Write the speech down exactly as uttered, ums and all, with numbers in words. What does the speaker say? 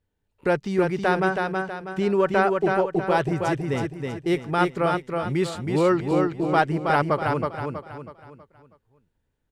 प्रतियोगितामा तीनवटा उप उपाधि जित्ने एकमात्र मिस वर्ल्ड उपाधि प्रापक हुन्।